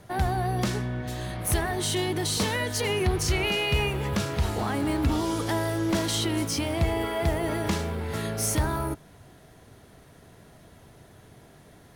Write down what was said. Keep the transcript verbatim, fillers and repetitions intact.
暂时的失去勇气，外面不安的世界。